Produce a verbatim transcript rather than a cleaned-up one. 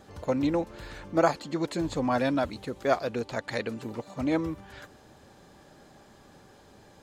كونينو مراحت جيبوتن سوماليا ناب إثيوبيا عدو تاكايدم زبرو خونيم